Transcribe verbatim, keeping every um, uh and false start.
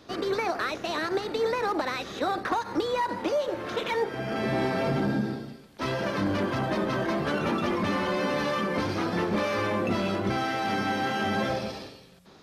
Maybe little, I say I may be little, but I sure caught me a big chicken.